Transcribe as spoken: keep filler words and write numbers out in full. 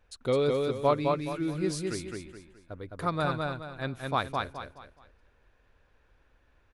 goeth the body through history, a becomer and fighter.